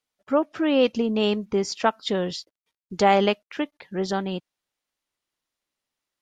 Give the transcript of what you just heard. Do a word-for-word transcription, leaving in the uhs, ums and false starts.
appropriately named these structures dielectric resonators.